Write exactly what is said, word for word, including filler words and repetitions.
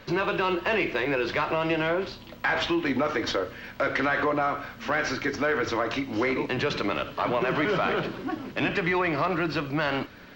Never done anything that has gotten on your nerves? Absolutely nothing, sir. Uh, can I go now? Francis gets nervous if I keep waiting. In just a minute. I want every fact. In interviewing hundreds of men,